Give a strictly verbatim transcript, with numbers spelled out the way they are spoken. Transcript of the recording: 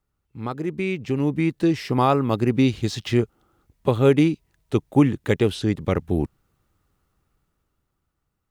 مغربی، جنوبی تہٕ شمال مغربی حصہٕ چھِ پہٲڑی تہٕ کُلۍ کٔٹو سۭتۍ بھرپور۔